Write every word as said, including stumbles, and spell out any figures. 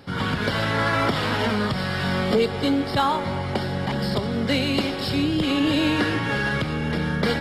les pieds de chat sont des chiens.